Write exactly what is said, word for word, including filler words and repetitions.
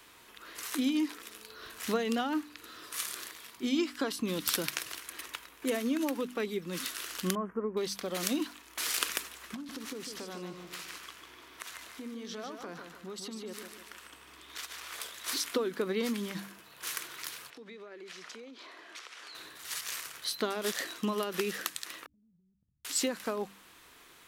и война и их коснется, и они могут погибнуть. Но с другой стороны, с другой стороны, им не жалко восемь лет. Столько времени убивали детей, старых, молодых, всех, кого,